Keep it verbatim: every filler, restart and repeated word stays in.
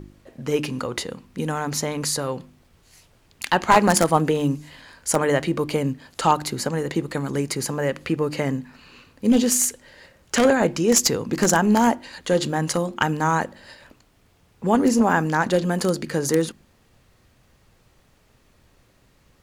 they can go to. You know what I'm saying? So I pride myself on being somebody that people can talk to, somebody that people can relate to, somebody that people can, you know, just tell their ideas to, because I'm not judgmental. I'm not, one reason why I'm not judgmental is because there's